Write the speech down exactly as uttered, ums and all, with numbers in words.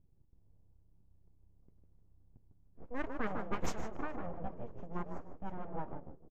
Нормально, больше не пробовали, две тысячи двадцать первого года.